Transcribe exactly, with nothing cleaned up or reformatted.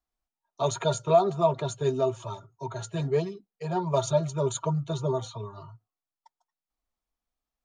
Els castlans del Castell del Far o Castellvell eren vassalls dels comtes de Barcelona.